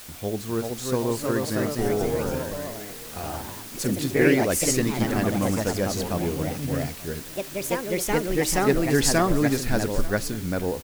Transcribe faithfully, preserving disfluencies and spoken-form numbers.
Holdsworth, Holdsworth solo, solo, for example, or uh, some just very like cynical kind of moments, I guess, is probably more accurate. Their sound really just has a progressive metal